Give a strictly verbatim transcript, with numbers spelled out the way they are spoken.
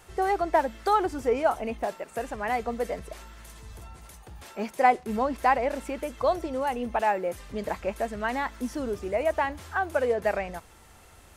Te voy a contar todo lo sucedido en esta tercera semana de competencia. Estral y Movistar R siete continúan imparables, mientras que esta semana Isurus y Leviatán han perdido terreno.